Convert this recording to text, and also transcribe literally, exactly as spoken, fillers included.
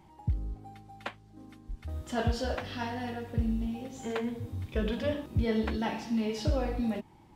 Tager du så highlighter på din næse? Mm. Gør du det? Vi har langs næseryggen, men